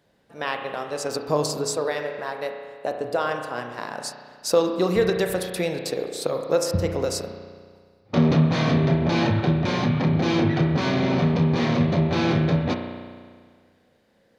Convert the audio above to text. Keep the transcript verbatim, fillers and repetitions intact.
magnet on this as opposed to the ceramic magnet that the dime time has. So you'll hear the difference between the two. So let's take a listen.